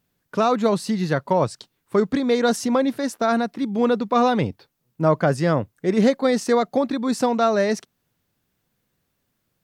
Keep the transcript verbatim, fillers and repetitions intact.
Cláudio Alcides Jacoski foi o primeiro a se manifestar na tribuna do parlamento. Na ocasião, ele reconheceu a contribuição da Alesc